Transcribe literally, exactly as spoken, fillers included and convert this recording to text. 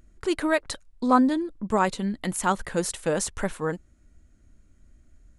Click correct London, Brighton and South Coast first preference.